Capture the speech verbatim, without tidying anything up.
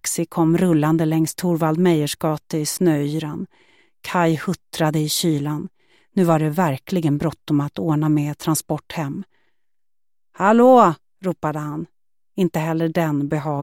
taxi kom rullande längs Torvald Meyers gata i snöyran. Kai huttrade i kylan. Nu var det verkligen bråttom att ordna med transport hem. Hallå, ropade han. Inte heller den behag